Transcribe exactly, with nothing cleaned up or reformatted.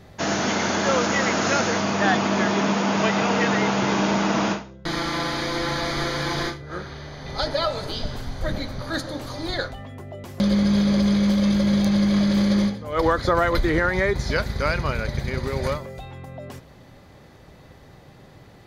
You can still hear each other. Yeah, you can hear me. But you don't hear the A C. I, that was freaking crystal clear. So it works all right with your hearing aids? Yeah, Dynamite. I can hear real well.